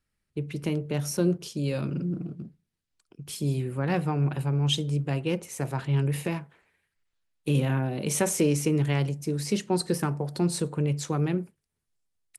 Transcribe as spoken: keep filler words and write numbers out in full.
Et puis, tu as une personne qui, euh, qui voilà, va, elle va manger dix baguettes et ça va rien lui faire. Et, euh, et ça, c'est, c'est une réalité aussi. Je pense que c'est important de se connaître soi-même